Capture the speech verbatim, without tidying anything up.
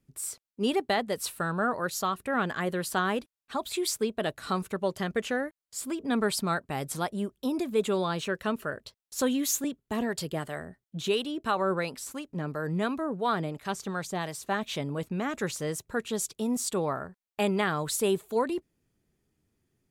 Need a bed that's firmer or softer on either side? Helps you sleep at a comfortable temperature? Sleep Number smart beds let you individualize your comfort, so you sleep better together. J D Power ranks Sleep Number number one in customer satisfaction with mattresses purchased in-store. And now, save forty percent